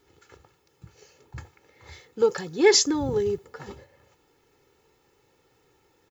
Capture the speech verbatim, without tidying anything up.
ну конечно улыбка